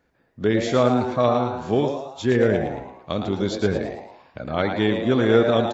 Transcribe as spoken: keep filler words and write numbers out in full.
Bashan ha voth Jair unto this day, and I gave Gilead unto